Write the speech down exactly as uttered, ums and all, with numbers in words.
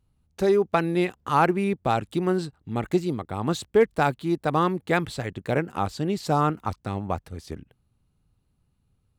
تھٲیِو پنٛنہِ R V پارکہِ منٛز مرکٔزی مقامس پٮ۪ٹھ تاکہ تمام کیمپ سائٹہٕ کرن آسٲنی سان اتھ تام وتھ حٲصِل۔